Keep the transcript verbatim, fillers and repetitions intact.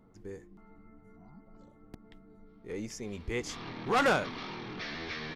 Bit. Yeah, you see me, bitch. Run up!